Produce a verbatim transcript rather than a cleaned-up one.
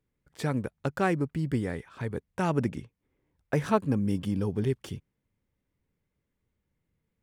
ꯍꯛꯆꯥꯡꯗ ꯑꯀꯥꯏꯕ ꯄꯤꯕ ꯌꯥꯏ ꯍꯥꯏꯕ ꯇꯥꯕꯗꯒꯤ ꯑꯩꯍꯥꯛꯅ ꯃꯦꯒꯤ ꯂꯧꯕ ꯂꯦꯞꯈꯤ ꯫